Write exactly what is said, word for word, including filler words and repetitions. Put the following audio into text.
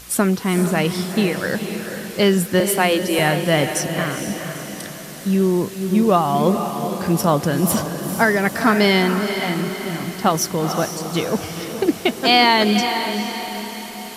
sometimes I hear is this idea that um, you you all consultants are going to come in and you know, tell schools what to do. And